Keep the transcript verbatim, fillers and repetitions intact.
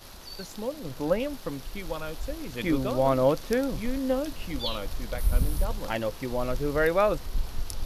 this morning with Liam from Q one oh two. He's a Q one oh two? You know Q one oh two back home in Dublin. I know Q one oh two very well.